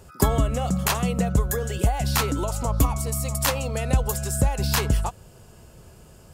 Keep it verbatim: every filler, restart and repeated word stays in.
Growing up, I ain't never really had shit. Lost my pops at sixteen, man, that was the saddest shit. I